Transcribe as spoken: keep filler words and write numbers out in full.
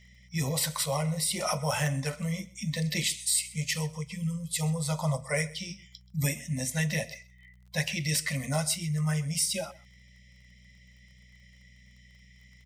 його сексуальності або гендерної ідентичності. Нічого подібного в цьому законопроекті ви не знайдете. Такій дискримінації немає місця.